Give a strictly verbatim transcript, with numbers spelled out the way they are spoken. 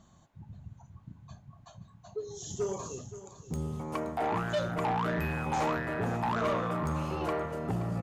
Sorted.